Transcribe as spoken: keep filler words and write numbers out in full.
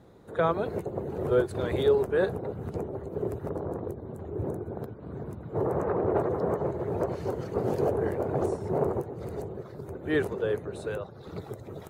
Coming, but it's going to heal a bit. Very nice. Beautiful day for sail.